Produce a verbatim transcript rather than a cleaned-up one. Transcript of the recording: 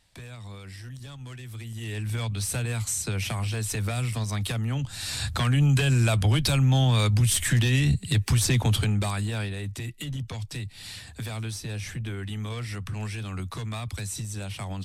Père Julien Molévrier, éleveur de Salers, chargeait ses vaches dans un camion quand l'une d'elles l'a brutalement bousculé et poussé contre une barrière. Il a été héliporté vers le C H U de Limoges, plongé dans le coma, précise la Charente.